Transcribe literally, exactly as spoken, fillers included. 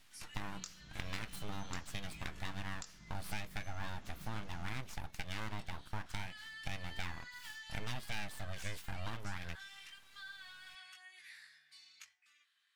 Spelled Alexia Martinez Delgado, Jose Figueroa to form the Rancho Cañada del Corte de Madero. In those days, it was used for lumbering